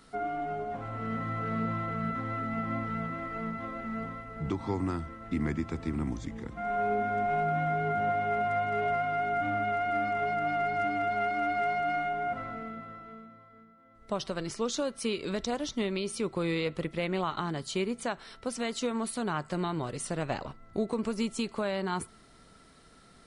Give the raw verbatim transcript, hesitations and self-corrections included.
Duhovna i meditativna muzika. Poštovani slušalci, večerašnju emisiju koju je pripremila Ana Ćirica posvećujemo sonatama Morisa Ravela. U kompoziciji koja je nastala